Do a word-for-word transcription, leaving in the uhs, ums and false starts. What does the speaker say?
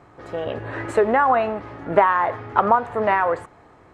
So knowing that a month from now or